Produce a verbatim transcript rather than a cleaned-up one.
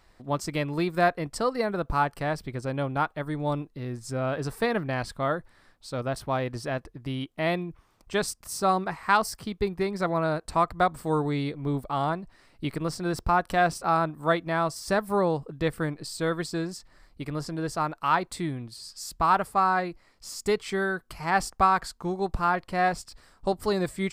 Once again, leave that until the end of the podcast because I know not everyone is uh, is a fan of NASCAR, so that's why it is at the end. Just some housekeeping things I want to talk about before we move on. You can listen to this podcast on, right now, several different services. You can listen to this on iTunes, Spotify, Stitcher, CastBox, Google Podcasts. Hopefully in the future,